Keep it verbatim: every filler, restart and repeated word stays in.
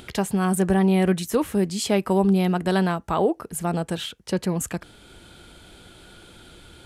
Czas na zebranie rodziców. Dzisiaj koło mnie Magdalena Pałuk, zwana też ciocią z kak...